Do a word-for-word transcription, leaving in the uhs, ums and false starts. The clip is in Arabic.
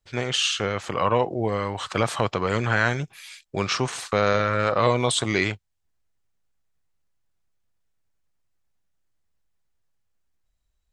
نتناقش آه، في الآراء و- واختلافها وتباينها يعني، ونشوف اه آه، نصل لإيه.